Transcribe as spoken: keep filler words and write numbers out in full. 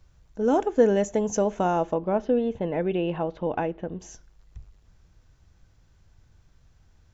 A lot of the listings so far are for groceries and everyday household items.